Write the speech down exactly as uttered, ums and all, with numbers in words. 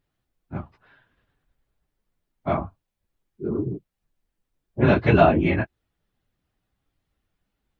À. À. Thế là cái lời nghe nó